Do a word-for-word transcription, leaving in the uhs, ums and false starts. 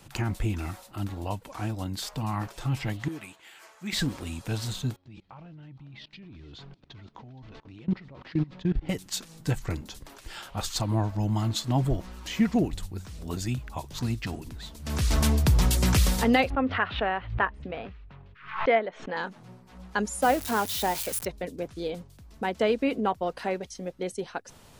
campaigner and Love Island star Tasha Guri recently visited the R N I B studios to record the introduction to Hits Different, a summer romance novel she wrote with Lizzie Huxley-Jones. A note from Tasha, that's me. Dear listener, I'm so proud to share Hits Different with you, my debut novel co-written with Lizzie Huxley.